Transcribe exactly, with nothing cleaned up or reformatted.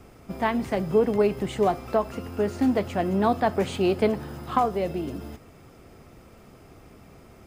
Time is a good way to show a toxic person that you are not appreciating how they're being.